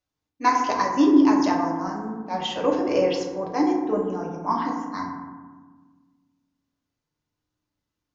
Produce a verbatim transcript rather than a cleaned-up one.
نسل عظیمی از جوانان در شرف به ارث بردن دنیای ما هستند.